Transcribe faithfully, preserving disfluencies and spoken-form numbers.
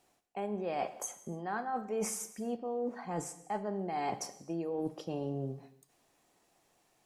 And yet none of these people has ever met the old king.